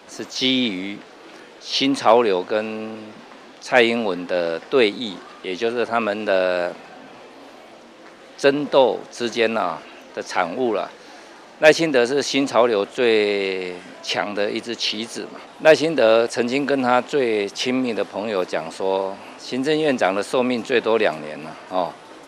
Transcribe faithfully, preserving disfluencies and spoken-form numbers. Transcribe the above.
是基于新潮流跟蔡英文的对弈，也就是他们的争斗之间啊的产物了。赖清德是新潮流最强的一支棋子嘛。赖清德曾经跟他最亲密的朋友讲说，行政院长的寿命最多两年了哦。